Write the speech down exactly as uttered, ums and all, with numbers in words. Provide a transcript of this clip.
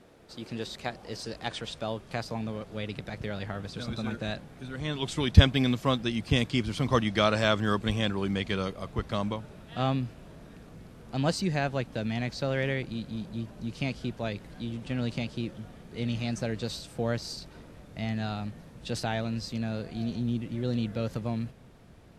So you can just cast, it's an extra spell cast along the way to get back the early harvest or now, something there, like that. Is there a hand that looks really tempting in the front that you can't keep? Is there some card you got to have in your opening hand to really make it a, a quick combo? Um, unless you have like the Mana Accelerator, you, you you can't keep like you generally can't keep any hands that are just forests and um, just islands. You know, you, you need you really need both of them.